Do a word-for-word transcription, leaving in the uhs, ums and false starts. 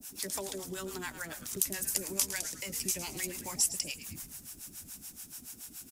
your folder will not rip, because it will rip if you don't reinforce the tape.